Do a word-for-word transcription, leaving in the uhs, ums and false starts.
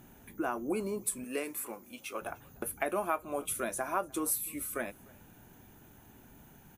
People are willing to learn from each other. I don't have much friends. I have just few friends.